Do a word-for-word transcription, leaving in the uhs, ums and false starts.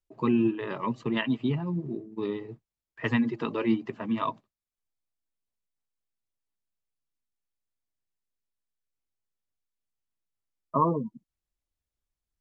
كل عنصر يعني فيها، وبحيث ان انت تقدري تفهميها اكتر. اه